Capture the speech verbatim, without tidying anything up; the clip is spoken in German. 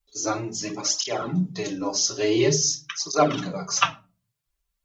San Sebastián de los Reyes zusammengewachsen.